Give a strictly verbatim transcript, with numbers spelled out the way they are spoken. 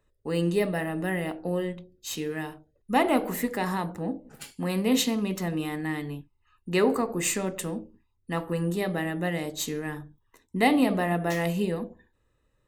waingia barabara ya Old Chira. Baada ya kufika hapo, muendeshe mita mia nane. Geuka kushoto na kuingia barabara ya Chira. Ndani ya barabara hiyo,